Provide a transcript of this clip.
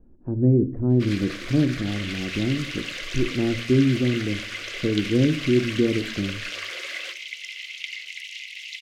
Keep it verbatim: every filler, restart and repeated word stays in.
I made a kind of a tent out of my blanket, put my things under so the grandkids get it from.